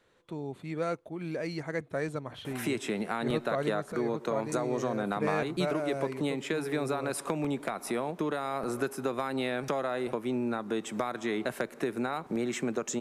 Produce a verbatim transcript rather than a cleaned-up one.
وفيه بقى كل اي حاجه انت عايزها محشيه. Kwiecień, a nie tak jak było to założone na maj. I drugie potknięcie związane z komunikacją, która zdecydowanie wczoraj powinna być bardziej efektywna. Mieliśmy do czynienia